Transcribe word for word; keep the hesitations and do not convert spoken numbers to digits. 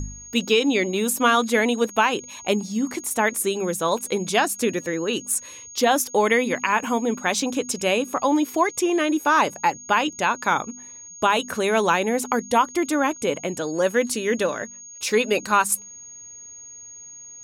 Begin your new smile journey with Byte, and you could start seeing results in just two to three weeks. Just order your at-home impression kit today for only fourteen ninety-five at byte dot com. Byte Clear aligners are doctor-directed and delivered to your door. Treatment costs